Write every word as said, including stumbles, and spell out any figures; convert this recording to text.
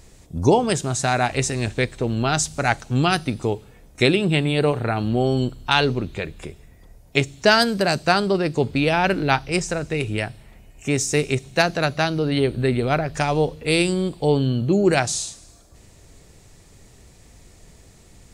Gómez Mazara es en efecto más pragmático que el ingeniero Ramón Alburquerque. Están tratando de copiar la estrategia que se está tratando de, de llevar a cabo en Honduras.